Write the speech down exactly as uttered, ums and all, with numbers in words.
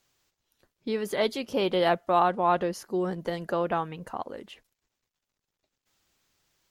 He was educated at Broadwater School and then Godalming College.